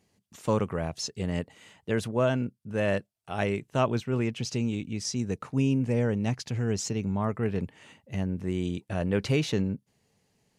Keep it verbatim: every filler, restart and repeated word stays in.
photographs in it. There's one that I thought was really interesting. You you see the Queen there, and next to her is sitting Margaret, and and the uh, notation